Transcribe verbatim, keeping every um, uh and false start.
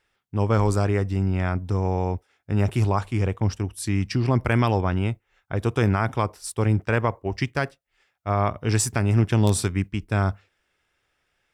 nového zariadenia do nejakých ľahkých rekonštrukcií, či už len premalovanie. Aj toto je náklad, s ktorým treba počítať, že si tá nehnuteľnosť vypýta